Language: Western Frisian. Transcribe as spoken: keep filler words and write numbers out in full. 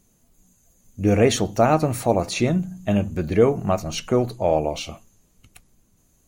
De resultaten falle tsjin en it bedriuw moat in skuld ôflosse.